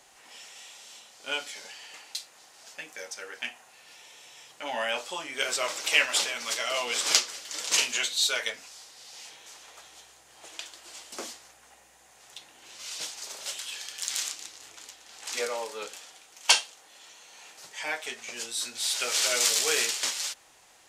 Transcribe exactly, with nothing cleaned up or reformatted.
Okay. I think that's everything. Don't worry, I'll pull you guys off the camera stand like I always do in just a second. Get all the packages and stuff out of the way.